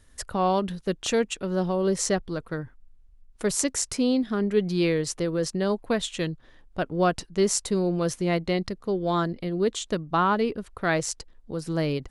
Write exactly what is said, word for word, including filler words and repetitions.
It's called the Church of the Holy Sepulchre. For sixteen hundred years there was no question but what this tomb was the identical one in which the body of Christ was laid.